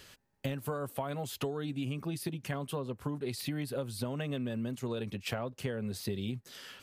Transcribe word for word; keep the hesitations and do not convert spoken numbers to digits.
And for our final story, the Hinckley City Council has approved a series of zoning amendments relating to child care in the city.